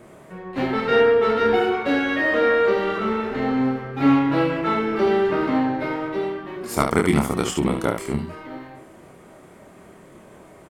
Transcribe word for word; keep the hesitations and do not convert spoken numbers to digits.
Θα πρέπει να φανταστούμε κάποιον